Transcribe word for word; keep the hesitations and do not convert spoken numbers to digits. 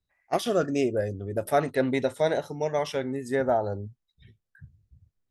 عشرة جنيه بقى اللي بيدفعني، كان بيدفعني اخر مره عشرة جنيه زياده على ال...